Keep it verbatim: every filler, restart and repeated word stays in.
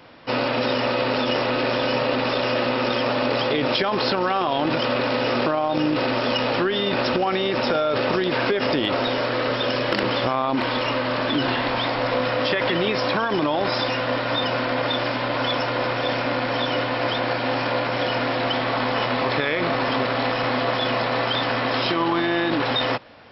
it jumps around from three twenty to three fifty. Um, checking these terminals. Okay.